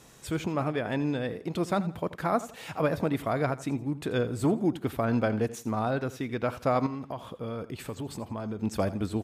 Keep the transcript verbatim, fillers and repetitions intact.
Inzwischen machen wir einen äh, interessanten Podcast, aber erstmal die Frage, hat es Ihnen gut, äh, so gut gefallen beim letzten Mal, dass Sie gedacht haben, ach, äh, ich versuche es nochmal mit dem zweiten Besuch?